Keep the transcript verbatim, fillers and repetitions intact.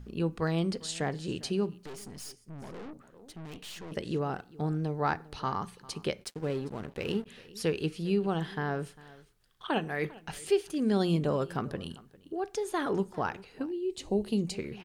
your brand strategy to your business model to make sure that you are on the right path to get to where you want to be. So if you want to have, I don't know, a fifty million dollars company, what does that look like? Who are you talking to?